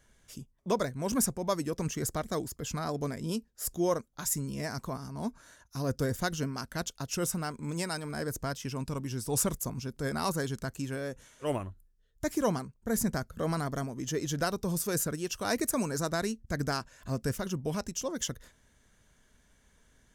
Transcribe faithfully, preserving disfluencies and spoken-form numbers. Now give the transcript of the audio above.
Dobre, môžeme sa pobaviť o tom, či je Sparta úspešná alebo není. Skôr asi nie, ako áno, ale to je fakt, že makač a čo sa na, mne na ňom najviac páči, že on to robí že so srdcom, že to je naozaj že taký, že... Roman. Taký Roman, presne tak, Roman Abramovič, že, že dá do toho svoje srdiečko, aj keď sa mu nezadarí, tak dá, ale to je fakt, že bohatý človek však.